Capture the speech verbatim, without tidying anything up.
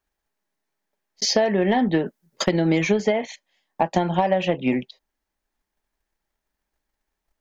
Seul l'un d'eux, prénommé Joseph, atteindra l'âge adulte.